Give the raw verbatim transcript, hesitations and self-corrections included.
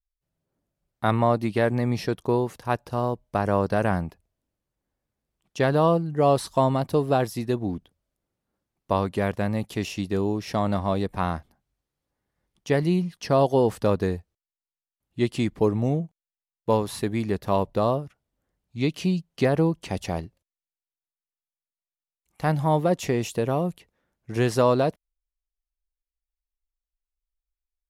اما دیگر نمیشد گفت حتی برادرند. جلال راست قامت و ورزیده بود، با گردن کشیده و شانه های پهن. جلیل چاق و افتاده، یکی پرمو با سبیل تابدار، یکی گر و کچل. تنها وجه اشتراک رذالت